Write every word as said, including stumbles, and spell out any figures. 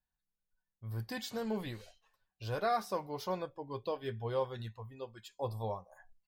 Wytyczne mówiły, że raz ogłoszone pogotowie bojowe nie powinno być odwołane